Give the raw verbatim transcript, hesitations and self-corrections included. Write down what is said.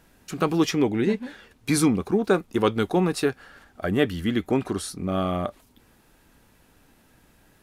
В общем, там было очень много людей. Uh-huh. Безумно круто. И в одной комнате они объявили конкурс на